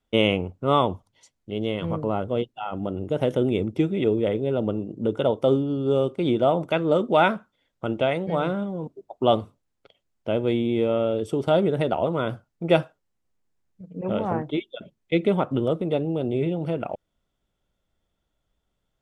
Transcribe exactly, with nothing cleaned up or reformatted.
nhàng đúng không, nhẹ nhàng, hoặc Ừ. là coi là mình có thể thử nghiệm trước, ví dụ vậy, nghĩa là mình đừng có đầu tư ờ, cái gì đó một cách lớn quá, hoành tráng Ừ. quá một lần, tại vì ờ, xu thế thì nó thay đổi mà, đúng chưa? Đúng Rồi thậm rồi. chí là cái kế hoạch đường lối kinh doanh của mình như thế không thay đổi